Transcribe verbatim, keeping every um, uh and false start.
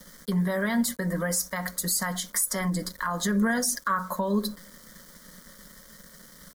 Invariants with respect to such extended algebras are called